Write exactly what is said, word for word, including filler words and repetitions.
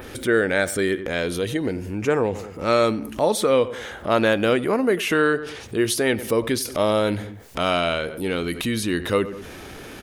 an athlete as a human in general. Um, also, on that note, you want to make sure that you're staying focused on, uh, you know, the cues of your coach.